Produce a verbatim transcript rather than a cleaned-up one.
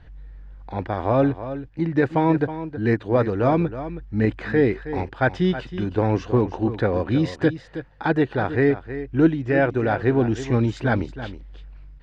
En parole, ils défendent les droits de l'homme, mais créent en pratique de dangereux groupes terroristes, a déclaré le leader de la révolution islamique.